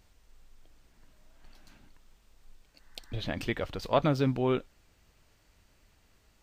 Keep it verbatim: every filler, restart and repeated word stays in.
Durch einen Klick auf das Ordnersymbol